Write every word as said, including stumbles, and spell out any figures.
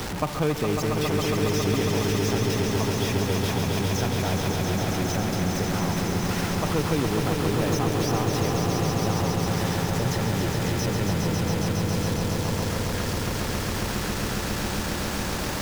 北區地政處處理小型屋宇申請及處理重建新界土地登記申請績效。北區區議會特區第三十三次行政一號申請二期申請人